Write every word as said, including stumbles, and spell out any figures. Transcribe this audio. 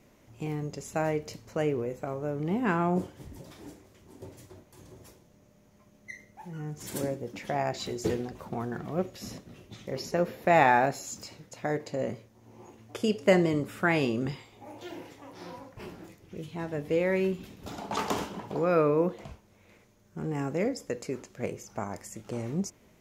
and decide to play with. Although now, that's where the trash is in the corner. Whoops. They're so fast, it's hard to keep them in frame. We have a very, whoa. Oh, now there's the toothpaste box again.